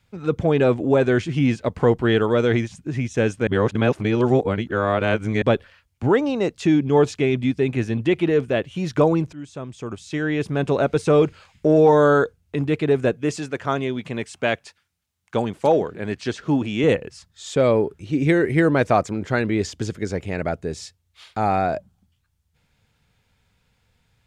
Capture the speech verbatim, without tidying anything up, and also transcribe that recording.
the point of whether he's appropriate or whether he's, he says that, but bringing it to North's game, do you think is indicative that he's going through some sort of serious mental episode, or indicative that this is the Kanye we can expect going forward, and it's just who he is? So he, here, here are my thoughts. I'm trying to be as specific as I can about this. Uh,